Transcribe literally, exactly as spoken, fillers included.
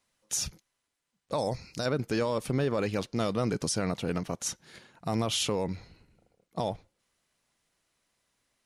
ja, jag vet inte, jag, för mig var det helt nödvändigt att se den här traden för att annars så, ja.